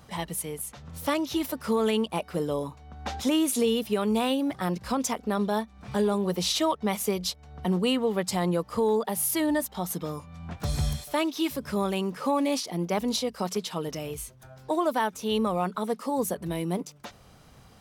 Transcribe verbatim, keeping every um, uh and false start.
purposes. Thank you for calling Equilaw. Please leave your name and contact number along with a short message, and we will return your call as soon as possible. Thank you for calling Cornish and Devonshire Cottage Holidays. All of our team are on other calls at the moment.